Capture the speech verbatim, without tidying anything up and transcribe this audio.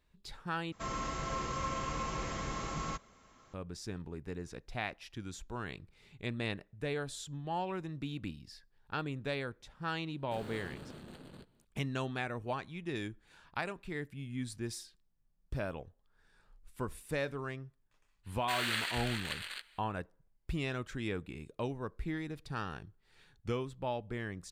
tiny hub assembly that is attached to the spring. And man, they are smaller than B Bs. I mean, they are tiny ball bearings. And no matter what you do, I don't care if you use this pedal for feathering volume only on a piano trio gig, over a period of time, those ball bearings